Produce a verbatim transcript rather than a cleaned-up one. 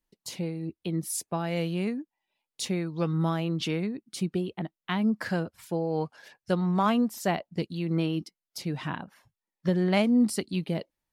to inspire you, to remind you, to be an anchor for the mindset that you need to have. The lens that you get